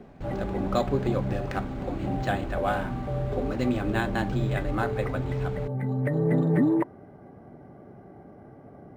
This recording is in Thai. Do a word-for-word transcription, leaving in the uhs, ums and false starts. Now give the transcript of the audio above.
แต่ผมก็พูดประโยคเดิมครับผมเห็นใจแต่ว่าผมไม่ได้มีอำนาจหน้าที่อะไรมากไปกว่านี้ครับ